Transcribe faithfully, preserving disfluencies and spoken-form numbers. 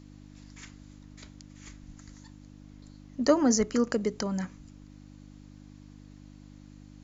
дом из опилкобетона